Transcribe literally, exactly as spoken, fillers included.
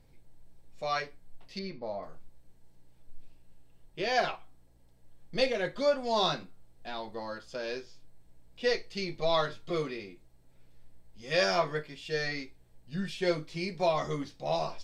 Fight T-Bar. Yeah, make it a good one, Algar says. Kick T-Bar's booty. Yeah, Ricochet, you show T-Bar who's boss.